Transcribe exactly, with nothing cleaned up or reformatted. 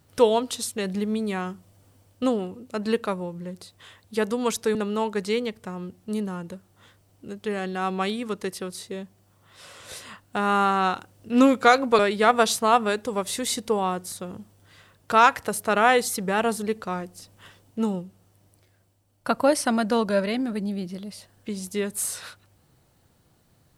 В том числе для меня. Ну, а для кого, блядь? Я думаю, что им много денег там не надо. Это реально. А мои вот эти вот все... А, ну и как бы я вошла в эту во всю ситуацию. Как-то стараюсь себя развлекать. Ну. Какое самое долгое время вы не виделись? Пиздец.